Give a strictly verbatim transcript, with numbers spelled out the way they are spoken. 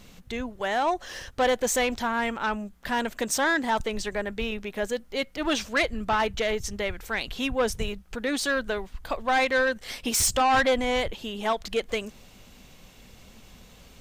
do well, but at the same time I'm kind of concerned how things are going to be, because it, it, it was written by Jason David Frank. He was the producer, the writer, he starred in it, he helped get things